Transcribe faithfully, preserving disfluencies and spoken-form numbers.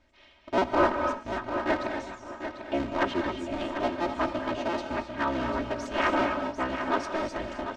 In Washington State, local populations from the county north of Seattle, Southwest Minnesota,